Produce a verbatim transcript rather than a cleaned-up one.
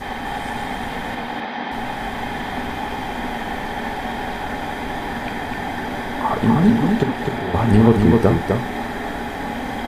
아닌 것도 있다. 아닌 것도 있다.